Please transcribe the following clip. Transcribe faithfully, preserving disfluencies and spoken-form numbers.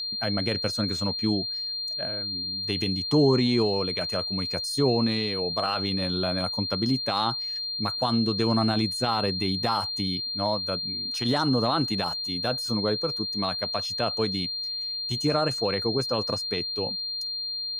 hai magari persone che sono più eh, dei venditori o legati alla comunicazione o bravi nel, nella contabilità, ma quando devono analizzare dei dati, no, da, ce li hanno davanti i dati, i dati sono uguali per tutti, ma la capacità poi di, di tirare fuori, ecco questo è l'altro aspetto.